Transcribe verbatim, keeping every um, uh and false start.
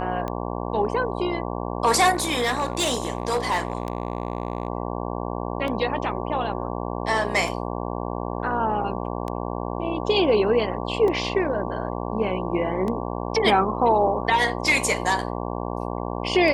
呃，偶像剧，偶像剧，然后电影都拍过。那你觉得她长得漂亮吗？呃，美。啊，因为这个有点去世了的演员，然后简单，这个简单，是